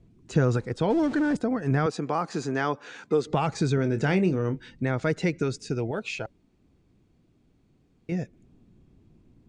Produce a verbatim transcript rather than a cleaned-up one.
Taylor's like, it's all organized, don't worry. And now it's in boxes, and now those boxes are in the dining room. Now, if I take those to the workshop, yeah.